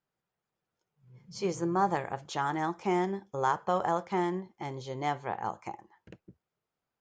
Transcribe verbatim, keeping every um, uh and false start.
She is the mother of John Elkann, Lapo Elkann, and Ginevra Elkann.